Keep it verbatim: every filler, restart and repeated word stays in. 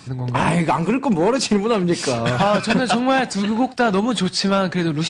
건가요? 아, 이거 안 그럴 건 뭐하러 질문합니까? 아, 저는 정말 두 곡 다 너무 좋지만 그래도 루시